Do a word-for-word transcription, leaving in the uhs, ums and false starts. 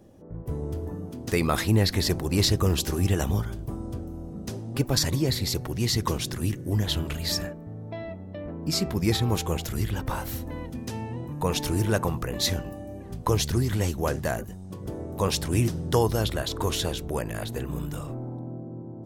¿Te imaginas que se pudiese construir el amor? ¿Qué pasaría si se pudiese construir una sonrisa? ¿Y si pudiésemos construir la paz? Construir la comprensión, construir la igualdad, construir todas las cosas buenas del mundo.